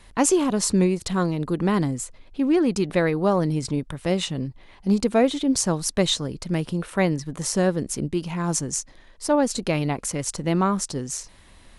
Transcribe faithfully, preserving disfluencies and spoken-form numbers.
As he had a smooth tongue and good manners, he really did very well in his new profession, and he devoted himself specially to making friends with the servants in big houses, so as to gain access to their masters.